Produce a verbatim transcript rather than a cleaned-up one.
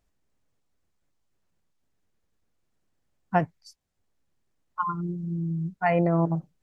अच्छा, I know.